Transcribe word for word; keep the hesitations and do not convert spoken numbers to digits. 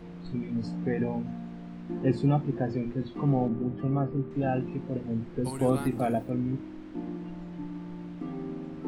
Sí, pero es una aplicación que es como mucho más social que, por ejemplo, Spotify, Apple Music.